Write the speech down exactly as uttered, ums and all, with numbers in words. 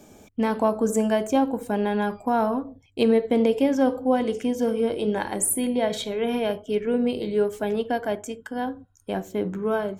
na kwa kuzingatia kufanana kwao, imependekezwa kuwa likizo hiyo ina asili ya sherehe ya Kirumi iliyofanyika katika ya Februari.